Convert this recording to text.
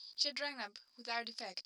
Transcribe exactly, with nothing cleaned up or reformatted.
She drank up without effect.